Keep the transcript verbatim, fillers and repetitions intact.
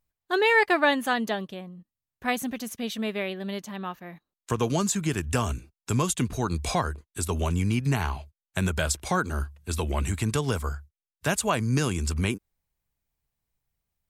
America runs on Dunkin'. Price and participation may vary. Limited time offer. For the ones who get it done, the most important part is the one you need now. And the best partner is the one who can deliver. That's why millions of maintenance